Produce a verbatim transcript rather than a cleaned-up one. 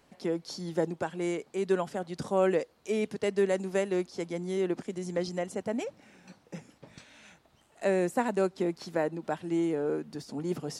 qui va nous parler et de l'enfer du troll et peut-être de la nouvelle qui a gagné le prix des Imaginales cette année. Euh, Sarah Dock qui va nous parler euh, de son livre